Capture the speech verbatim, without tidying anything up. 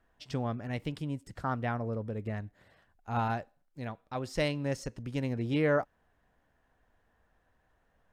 to him, and I think he needs to calm down a little bit again. Uh, you know, I was saying this at the beginning of the year.